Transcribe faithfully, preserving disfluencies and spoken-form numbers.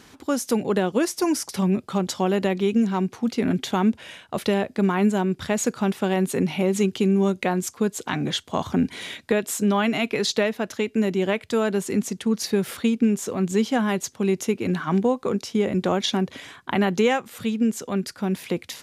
Abrüstung oder Rüstungskontrolle dagegen haben Putin und Trump auf der gemeinsamen Pressekonferenz in Helsinki nur ganz kurz angesprochen. Götz Neuneck ist stellvertretender Direktor des Instituts für Friedens- und Sicherheitspolitik in Hamburg und hier in Deutschland einer der Friedens- und Konfliktforscher.